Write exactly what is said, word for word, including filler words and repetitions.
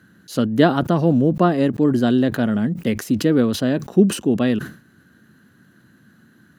सध्या आतां हो मोपा एयरपोर्ट जाल्ल्या कारणान टॅक्सीच्या वेवसायाक खूब स्कोप आयला.